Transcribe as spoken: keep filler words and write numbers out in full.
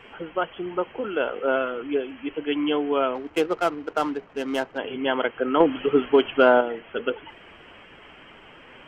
ህዝባችን በኩል የተገኘው ውጤት በጣም በጣም ደስ የሚያስና የሚያመረክን ነው ብዙ ህዝቦች በ